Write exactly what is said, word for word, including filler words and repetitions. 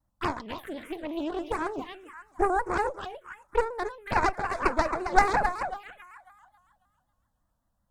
อ่านหนังสือให้มันดีหรือยังเธอเธอเรื่องนั้นกลายเป็นข่าวใหญ่ไปแล้ว